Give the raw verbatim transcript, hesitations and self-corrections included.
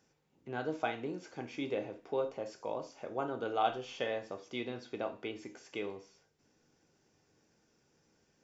In other findings, countries that have poor test scores had one of the largest shares of students without basic skills.